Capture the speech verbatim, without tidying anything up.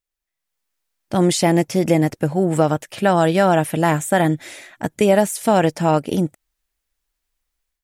De känner tydligen ett behov av att klargöra för läsaren att deras företag inte